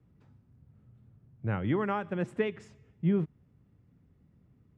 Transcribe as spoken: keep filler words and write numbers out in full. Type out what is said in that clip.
Now, you are not the mistakes you've